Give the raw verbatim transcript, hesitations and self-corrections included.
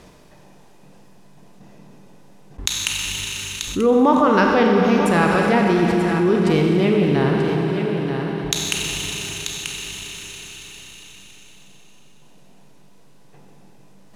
ro mọ́kànlá pẹ̀lú mẹ́ta àbájáde yóò jẹ́ mẹ́rìnlá.